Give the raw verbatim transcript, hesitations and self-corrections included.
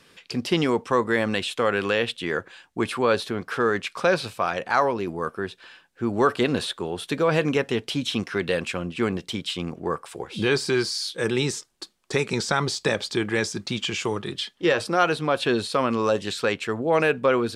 continue a program they started last year, which was to encourage classified hourly workers who work in the schools to go ahead and get their teaching credential and join the teaching workforce. This is at least taking some steps to address the teacher shortage. Yes, not as much as some in the legislature wanted, but it was